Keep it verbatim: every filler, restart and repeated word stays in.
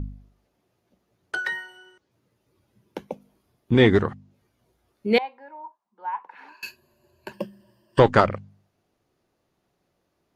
Negro. Negro, black. Tocar.